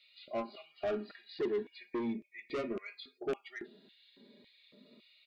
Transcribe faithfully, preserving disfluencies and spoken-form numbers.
are sometimes considered to be degenerate or drinkers.